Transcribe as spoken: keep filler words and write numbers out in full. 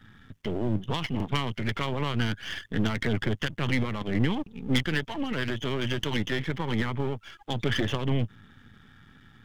Au vachement fort, tous les cas, voilà, il y a quelques têtes arrivent à la réunion, mais il connaît pas mal les autorités, il ne fait pas rien pour empêcher ça, donc